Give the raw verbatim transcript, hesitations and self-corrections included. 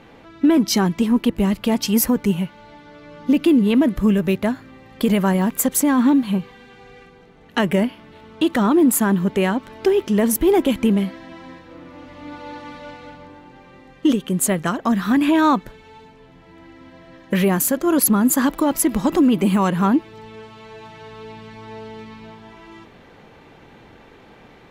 मैं जानती हूँ कि प्यार क्या चीज होती है, लेकिन ये मत भूलो बेटा कि रिवायात सबसे अहम है। अगर एक आम इंसान होते आप तो एक लफ्ज भी न कहती मैं, लेकिन सरदार औरहान हैं आप। रियासत और उस्मान साहब को आपसे बहुत उम्मीदें हैं औरहान।